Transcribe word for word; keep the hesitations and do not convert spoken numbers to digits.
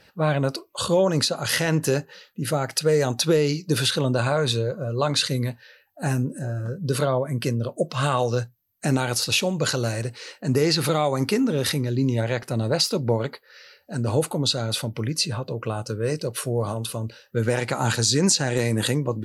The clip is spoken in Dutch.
waren het Groningse agenten die vaak twee aan twee de verschillende huizen uh, langs gingen en uh, de vrouwen en kinderen ophaalden en naar het station begeleiden. En deze vrouwen en kinderen gingen linea recta naar Westerbork. En de hoofdcommissaris van politie had ook laten weten op voorhand van we werken aan gezinshereniging, wat